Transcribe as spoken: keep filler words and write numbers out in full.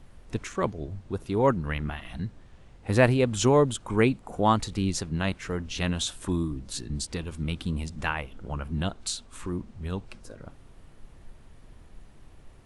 The trouble with the ordinary man is that he absorbs great quantities of nitrogenous foods instead of making his diet one of nuts, fruit, milk, et cetera.